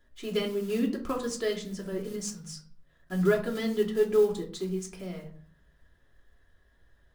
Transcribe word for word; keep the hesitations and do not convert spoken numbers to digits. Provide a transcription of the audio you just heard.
She then renewed the protestations of her innocence, and recommended her daughter to his care.